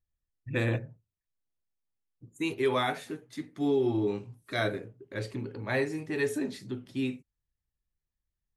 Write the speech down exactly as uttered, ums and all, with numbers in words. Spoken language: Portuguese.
É. Sim, eu acho, tipo, cara, acho que mais interessante do que